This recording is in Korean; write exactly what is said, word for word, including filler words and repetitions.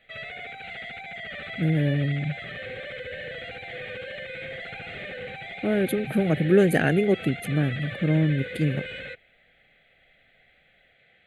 음. 아 좀 그런 것 같아요. 물론 이제 아닌 것도 있지만 그런 느낌인 것